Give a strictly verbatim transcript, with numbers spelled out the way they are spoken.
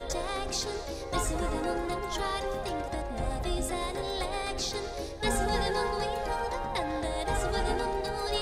Messing with them and then try to think that love is an election. Messing with them and we